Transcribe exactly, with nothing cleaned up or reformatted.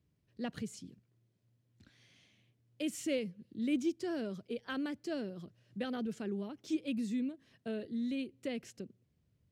l'apprécie. Et c'est l'éditeur et amateur Bernard de Fallois qui exhume euh, les textes